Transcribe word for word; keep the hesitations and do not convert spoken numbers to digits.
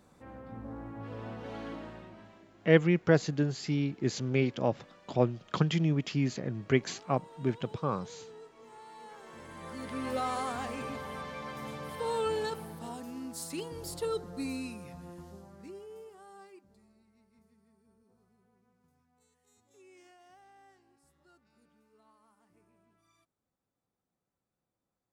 Every presidency is made of con- continuities and breaks up with the past. Good life, full of fun, seems to be the ideal. Yes, the good life.